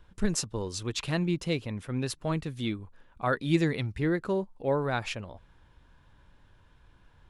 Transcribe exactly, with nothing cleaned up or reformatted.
Principles which can be taken from this point of view are either empirical or rational.